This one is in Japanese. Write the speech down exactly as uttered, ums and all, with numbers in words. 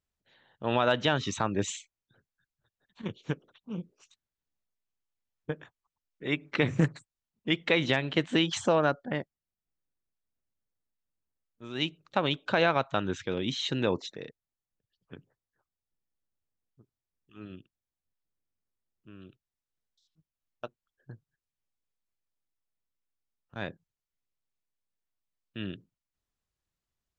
まだジャンシさんです。一回、一回ジャンケツ行きそうだったね。い多分一回上がったんですけど、一瞬で落ちて。うん、うん。あ、はい。うん。